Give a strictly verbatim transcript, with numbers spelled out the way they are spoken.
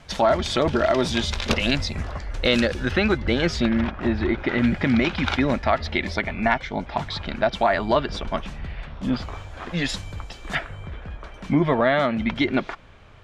I was sober. I was just dancing. And the thing with dancing is it can, it can make you feel intoxicated. It's like a natural intoxicant. That's why I love it so much. You just, you just move around. You be getting a